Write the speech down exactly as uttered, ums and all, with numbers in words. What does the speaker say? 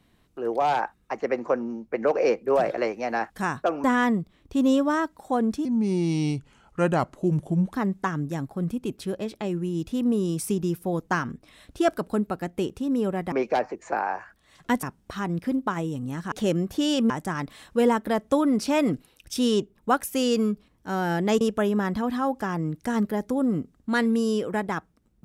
หรือว่าอาจจะเป็นคนเป็นโรคเอดส์ด้วยอะไรอย่างเงี้ยนะค่ะอาจารย์ทีนี้ว่าคนที่มีระดับภูมิคุ้มกันต่ำอย่างคนที่ติดเชื้อ เอช ไอ วี ที่มี ซี ดี โฟร์ ต่ำเทียบกับคนปกติที่มีระดับมีการศึกษาอาจารย์พันขึ้นไปอย่างเงี้ยค่ะเข็มที่อาจารย์เวลากระตุ้นเช่นฉีดวัคซีนในปริมาณเท่าๆกันการกระตุ้นมันมีระดับ